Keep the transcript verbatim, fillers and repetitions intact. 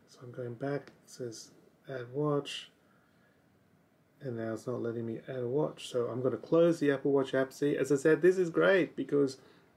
So I'm going back, it says add watch, and now it's